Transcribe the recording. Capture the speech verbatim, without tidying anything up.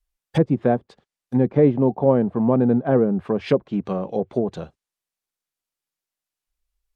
petty theft, an occasional coin from running an errand for a shopkeeper or porter.